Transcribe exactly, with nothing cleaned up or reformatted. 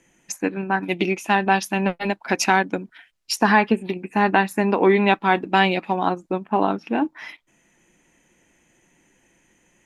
derslerinden ya bilgisayar derslerinden ben hep kaçardım. İşte herkes bilgisayar derslerinde oyun yapardı, ben yapamazdım falan filan.